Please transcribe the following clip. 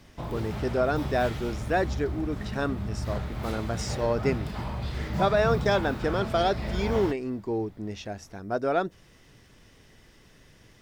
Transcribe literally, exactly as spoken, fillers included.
کنه که دارم درد و زجر او رو کم حساب میکنم و ساده میگم و بیان کردم که من فقط بیرون این گود نشستم و دارم